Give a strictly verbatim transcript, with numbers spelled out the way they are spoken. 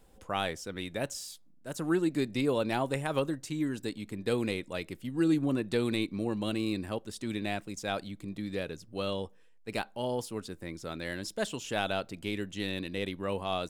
price. I mean, that's that's a really good deal. And now they have other tiers that you can donate. Like if you really want to donate more money and help the student athletes out, you can do that as well. They got all sorts of things on there. And a special shout out to Gator Gin and Eddie Rojas